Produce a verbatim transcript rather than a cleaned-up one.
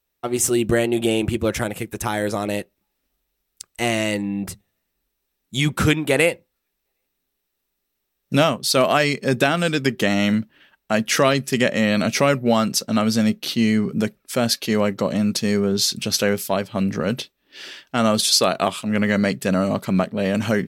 obviously brand new game. People are trying to kick the tires on it. And you couldn't get in. No. So I downloaded the game. I tried to get in. I tried once and I was in a queue. The first queue I got into was just over five hundred. And I was just like, oh, I'm going to go make dinner and I'll come back later and hope